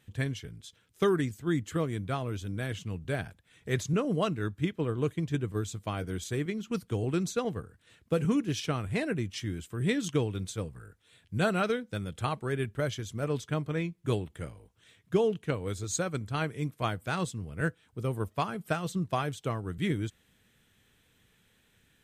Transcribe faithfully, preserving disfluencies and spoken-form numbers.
tensions, thirty-three trillion dollars in national debt. It's no wonder people are looking to diversify their savings with gold and silver. But who does Sean Hannity choose for his gold and silver? None other than the top-rated precious metals company, Goldco. Goldco is a seven-time Inc five thousand winner with over five thousand five-star reviews.